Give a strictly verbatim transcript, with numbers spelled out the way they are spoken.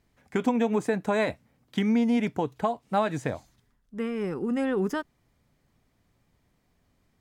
교통정보센터의 김민희 리포터 나와주세요. 네, 오늘 오전